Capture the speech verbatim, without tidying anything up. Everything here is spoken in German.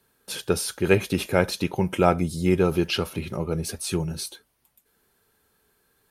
dass Gerechtigkeit die Grundlage jeder wirtschaftlichen Organisation ist.